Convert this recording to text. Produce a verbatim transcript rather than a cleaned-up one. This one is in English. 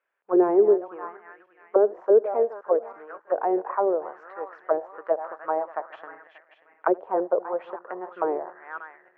When I am with you, love so transports me that I am powerless to express the depth of my affection. I can but worship and admire.